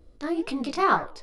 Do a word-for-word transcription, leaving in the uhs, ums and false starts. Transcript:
Now you can get out.